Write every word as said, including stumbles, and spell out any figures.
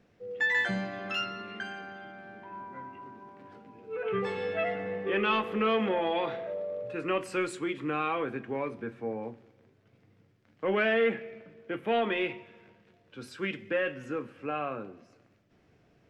Enough, no more. 'Tis not so sweet now as it was before. Away, before me, to sweet beds of flowers.